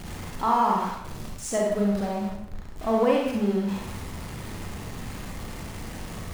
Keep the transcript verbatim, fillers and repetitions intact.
"Ah," said Gwynplaine, "awake me."